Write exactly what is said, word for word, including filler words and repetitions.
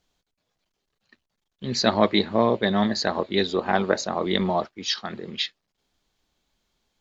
این سحابیها به نام سحابی زحل و سحابی مارپیچ خوانده میشه.